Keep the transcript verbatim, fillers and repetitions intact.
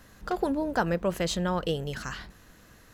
ก็คุณพุ่งกับไม่โปรเฟสชั่นอลเองนี่ค่ะ